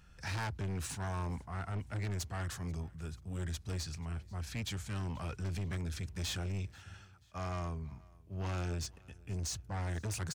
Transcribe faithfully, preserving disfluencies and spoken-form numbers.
happened from, I, I'm, I get inspired from the, the weirdest places. My, my feature film, uh, La Vie Magnifique de Charlie, um, was inspired, it was like a